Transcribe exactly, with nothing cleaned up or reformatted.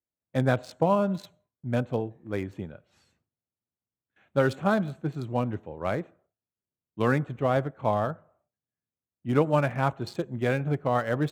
And that spawns mental laziness. There's times this is wonderful, right? Learning to drive a car. You don't want to have to sit and get into the car every